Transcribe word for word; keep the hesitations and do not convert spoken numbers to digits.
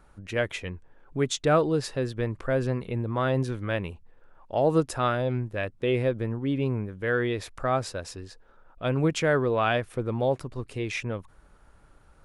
objection, which doubtless has been present in the minds of many, all the time that they have been reading the various processes on which I rely for the multiplication of